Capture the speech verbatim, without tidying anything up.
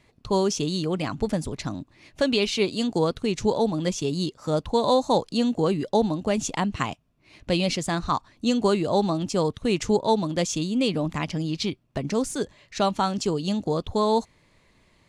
脱欧协议由两部分组成，分别是英国退出欧盟的协议和脱欧后英国与欧盟关系安排。本月十三号，英国与欧盟就退出欧盟的协议内容达成一致。本周四，双方就英国脱欧